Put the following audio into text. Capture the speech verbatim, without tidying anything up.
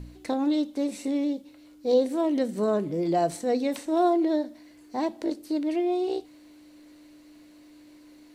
Quand l'été fut, et vole, vole, la feuille folle, à petit bruit.